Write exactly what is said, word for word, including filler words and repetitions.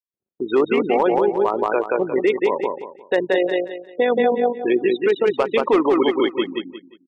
যদি মই মোৰ পান কাৰ্ডখন নেদেখুৱাও তেন্তে তেওঁ মোক ৰেজিষ্ট্ৰেশ্যন বাতিল কৰিব বুলি কৈছিল।